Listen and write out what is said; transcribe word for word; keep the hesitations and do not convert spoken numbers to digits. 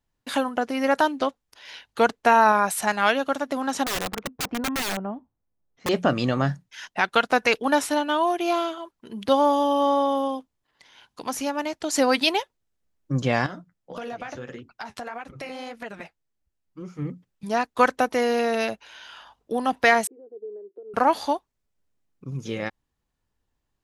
Déjalo un rato hidratando. Corta zanahoria, córtate una zanahoria, porque para ti no me da, ¿no? Sí, es para mí nomás. Ya, córtate una zanahoria, dos, ¿cómo se llaman estos? Cebollines, Ya. con la Oye, eso parte, es rico. hasta la parte verde. Ujú. Ya, córtate unos pedacitos de pimentón rojo, Ya.